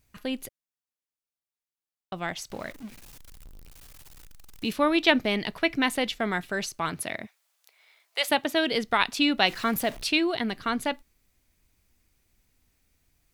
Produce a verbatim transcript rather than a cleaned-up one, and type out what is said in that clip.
athletes of our sport. Before we jump in, a quick message from our first sponsor. This episode is brought to you by Concept two and the Concept